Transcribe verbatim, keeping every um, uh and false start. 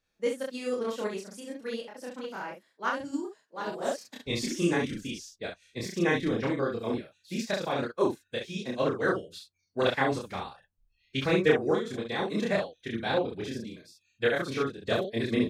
This is a few little shorties from season three, episode twenty-five. A lot of who? A lot of what? In sixteen ninety-two, Thies. Yeah. In sixteen ninety-two, in Johnnyburg, Livonia, Thies testified under oath that he and other werewolves were the hounds of God. He claimed they were warriors who went down into hell to do battle with witches and demons. Their efforts ensured that the devil and his minions